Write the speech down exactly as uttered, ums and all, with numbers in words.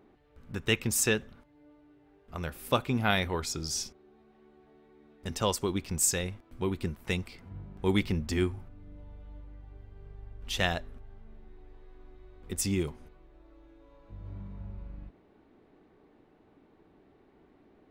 that they can sit on their fucking high horses and tell us what we can say, what we can think, what we can do. Chat, it's you.